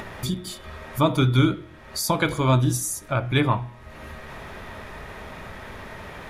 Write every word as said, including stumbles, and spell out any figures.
F I C vingt-deux cent quatre-vingt-dix à Plérin